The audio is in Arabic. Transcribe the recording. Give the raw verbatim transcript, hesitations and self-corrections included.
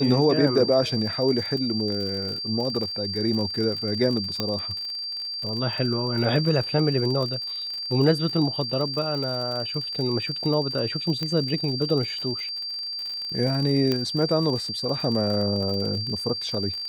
إن هو بيبدأ بقى جامد. عشان يحاول يحل م المؤامرة بتاع الجريمة وكده، فجامد بصراحة. والله حلو أوي، أنا باحب الأفلام اللي من النوع ده. بمناسبة المخدرات بقى، أنا شُفت إن ما شُفت إن هو بدأ شُفت مسلسل Breaking Bad والّا ما شُفتوش؟ يعني سمعت عنه بس بصراحة ما ما اتفرجتش عليه.